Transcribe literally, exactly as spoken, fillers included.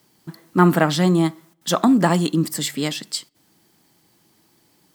Mam wrażenie, że on daje im w coś wierzyć.